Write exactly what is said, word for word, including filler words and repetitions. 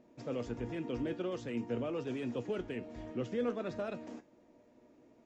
hasta los setecientos metros e intervalos de viento fuerte. Los cielos van a estar